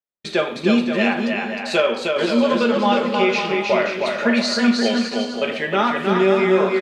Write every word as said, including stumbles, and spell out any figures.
don't need that. So, so there's a little bit of modification required. It's pretty simple, but if you're not familiar or